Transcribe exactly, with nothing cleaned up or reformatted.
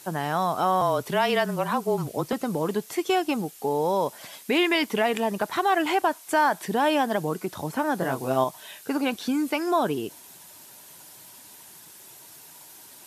잖아요. 어, 드라이라는 걸 하고 어떨 땐 머리도 특이하게 묶고 매일매일 드라이를 하니까 파마를 해봤자 드라이 하느라 머릿결이 더 상하더라고요. 그래서 그냥 긴 생머리